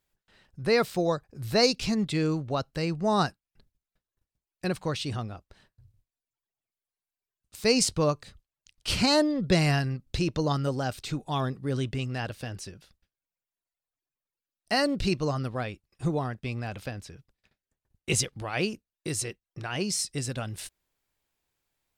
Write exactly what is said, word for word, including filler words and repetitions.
Therefore, they can do what they want. And of course, she hung up. Facebook can ban people on the left who aren't really being that offensive. And people on the right who aren't being that offensive. Is it right? Is it nice? Is it unfair?